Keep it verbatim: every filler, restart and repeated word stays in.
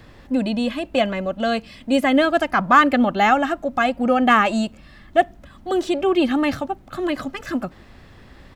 อยู่ดีๆให้เปลี่ยนใหม่หมดเลยดีไซเนอร์ก็จะกลับบ้านกันหมดแล้วแล้วถ้ากูไปกูโดนด่าอีกแล้วมึงคิดดูดิทำไมเขาแบบทำไมเขาไม่ทำกับ